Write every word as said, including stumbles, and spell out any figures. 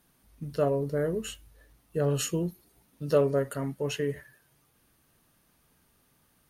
del d'Eus i al sud del de Campossí.